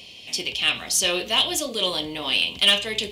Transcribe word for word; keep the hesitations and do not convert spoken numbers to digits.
to the camera. So that was a little annoying. And after I took